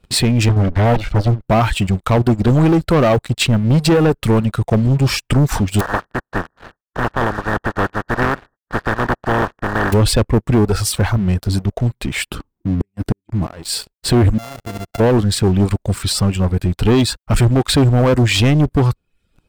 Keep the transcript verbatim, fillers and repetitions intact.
se a ingenuidade fazia parte de um caldeirão eleitoral que tinha mídia eletrônica como um dos trunfos do Collor se apropriou dessas ferramentas e do contexto. Bem até demais. Seu irmão, Pedro Collor, em seu livro Confissão de noventa e três, afirmou que seu irmão era o gênio por